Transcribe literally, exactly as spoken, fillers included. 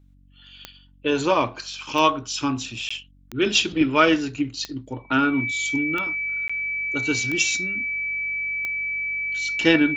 Er sagt, Frage zwanzig, welche Beweise gibt es im Koran und Sunna, dass das Wissen, das Kennen